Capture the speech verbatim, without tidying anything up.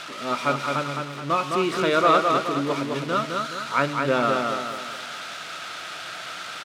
نعطي خيارات لكل واحد منا عند